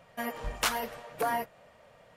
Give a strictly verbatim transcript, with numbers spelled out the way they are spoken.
black, black, black.